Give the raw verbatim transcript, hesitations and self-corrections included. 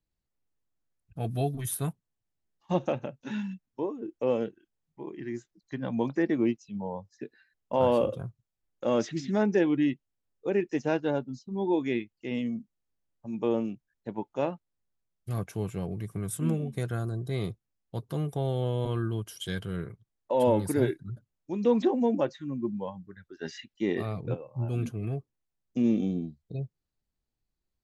어, 뭐 하고 있어? 뭐, 어, 뭐, 이렇게 그냥 멍 때리고 있지, 뭐. 아, 어, 진짜. 어, 심심한데 우리 어릴 때 자주 하던 스무고개 게임 한번 해볼까? 아, 좋아, 좋아. 우리 그러면 음, 스무고개를 하는데 어떤 걸로 주제를 어, 정해서 그래. 할까? 운동 종목 맞추는 거 뭐 한번 해보자. 쉽게, 아, 운- 어, 운동 하는. 종목? 음, 음. 그래?